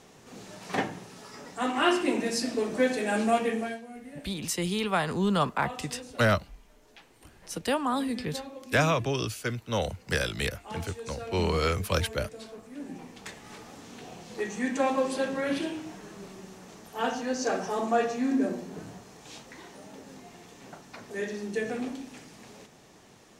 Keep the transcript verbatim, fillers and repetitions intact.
I'm asking this simple question. I'm not in my word. Bil til hele vejen udenom-agtigt. Ja. Så det var meget hyggeligt. Jeg har boet femten år, mere eller mere end femten år, på øh, Frederiksberg. If you talk of separation, ask yourself how much you know. Ladies and gentlemen.